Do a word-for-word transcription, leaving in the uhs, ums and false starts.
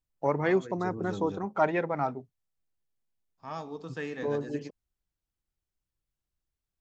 और भाई हाँ उसको भाई, मैं जरूर अपना जरूर सोच रहा जरूर। हूँ करियर बना लूँ। हाँ वो तो सही रहेगा, तो जैसे कि